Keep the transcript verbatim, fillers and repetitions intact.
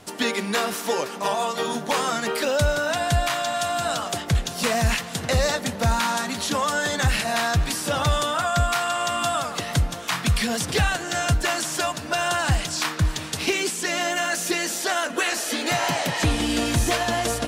Big enough for all who wanna come. Yeah, everybody join a happy song, because God loved us so much, He sent us His Son. We're singing Jesus.